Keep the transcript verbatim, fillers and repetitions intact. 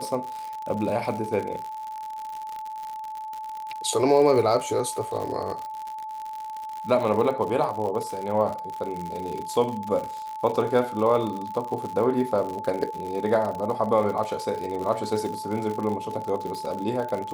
اصلا قبل اي حد تاني يعني. بس طالما هو ما بيلعبش يا اسطى فما لا ما انا بقول لك هو بيلعب هو، بس يعني هو كان يعني اتصاب فتره كده في اللي هو التقوى في الدوري، فكان يعني رجع بقاله حبه ما بيلعبش اساسي، يعني ما بيلعبش اساسي بس بينزل كل الماتشات احتياطي، بس قبليها كان